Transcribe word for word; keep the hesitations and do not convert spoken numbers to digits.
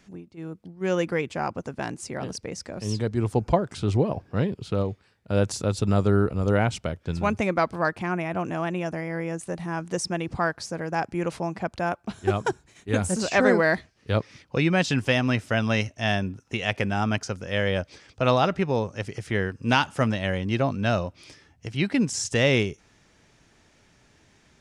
we do a really great job with events here on the Space Coast. And you got beautiful parks as well, right? So uh, that's that's another another aspect. And it's one thing about Brevard County. I don't know any other areas that have this many parks that are that beautiful and kept up. Yep. Yeah. It's everywhere. Yep. Well, you mentioned family friendly and the economics of the area, but a lot of people, if if you're not from the area and you don't know, if you can stay